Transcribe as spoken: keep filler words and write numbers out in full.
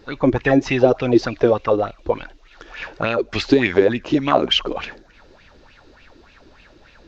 kompetencije i zato nisam hteo to da pomenem. Postoji velike i male škole.